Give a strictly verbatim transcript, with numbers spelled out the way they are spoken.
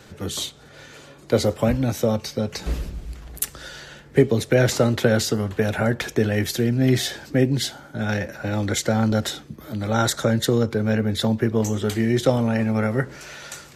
It was disappointing. I thought that people's best interests would be at heart. They live stream these meetings. I, I understand that in the last council that there might have been some people who was abused online or whatever.